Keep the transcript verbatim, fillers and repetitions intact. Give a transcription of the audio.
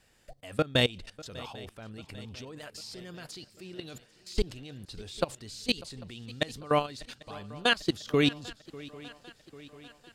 ever made, so the whole family can enjoy that cinematic feeling of sinking into the softest seats and being mesmerised by massive screens.